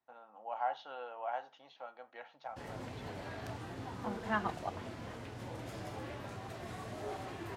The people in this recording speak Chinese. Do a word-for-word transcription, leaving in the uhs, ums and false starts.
嗯，我还是我还是挺喜欢跟别人讲这个。哦，太好了。